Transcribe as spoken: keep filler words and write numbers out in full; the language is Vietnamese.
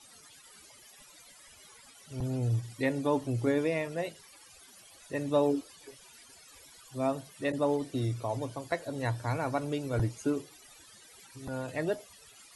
Ừm, Đen Vâu cùng quê với em đấy. Đen Vâu vâng, Đen Vâu thì có một phong cách âm nhạc khá là văn minh và lịch sự. Ờ, em rất